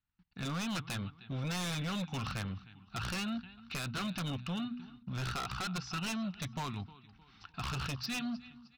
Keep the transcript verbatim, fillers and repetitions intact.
אלוהים אתם, ובני העליון כולכם, אכן כאדם תמותון וכאחד השרים תיפולו. אך החיצים